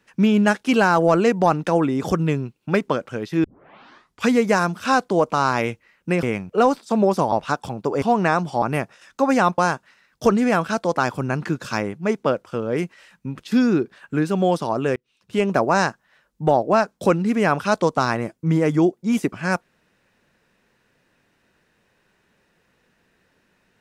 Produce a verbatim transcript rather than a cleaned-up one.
มีนักกีฬาวอลเลย์บอลเกาหลีคนหนึ่งไม่เปิดเผยชื่อพยายามฆ่าตัวตายในเองแล้วสโมสรพักของตัวเองห้องน้ำหอเนี่ยก็พยายามว่าคนที่พยายามฆ่าตัวตายคนนั้นคือใครไม่เปิดเผยชื่อหรือสโมสรเลยเพียงแต่ว่าบอกว่าคนที่พยายามฆ่าตัวตายเนี่ยมีอายุยี่สิบห้า